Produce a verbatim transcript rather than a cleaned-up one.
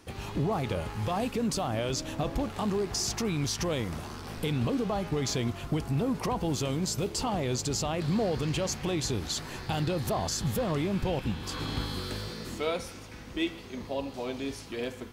Rider, bike and tyres are put under extreme strain. In motorbike racing, with no crumple zones, the tyres decide more than just places and are thus very important. First big important point is you have a